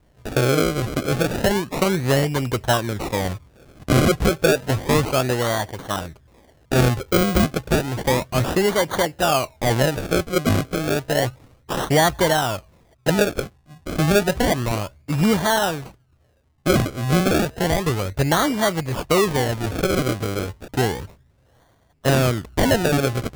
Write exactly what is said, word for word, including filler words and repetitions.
Some, some random department store. I put that the first underwear at the time. And in the department store, as soon as I checked out, I went to the slapped it out. And the, the department, you have the underwear, but now you have a disposal of your underwear. Um, and then the